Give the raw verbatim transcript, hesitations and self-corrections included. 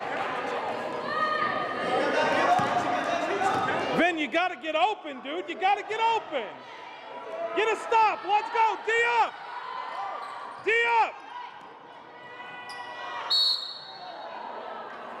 Vin, you got to get open, dude. You got to get open. Get a stop. Let's go. D up. D up.